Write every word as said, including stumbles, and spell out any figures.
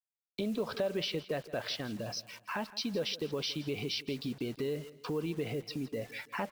این دختر به شدت بخشنده است. هر چی داشته باشی بهش بگی بده، فوری بهت میده. حتی